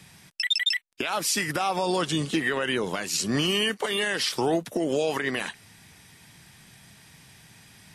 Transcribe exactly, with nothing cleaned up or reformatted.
Я всегда Володеньке говорил, возьми, понимаешь, трубку вовремя.